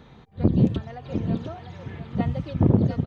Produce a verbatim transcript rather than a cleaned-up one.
మనల కేంద్రంలో గంధకి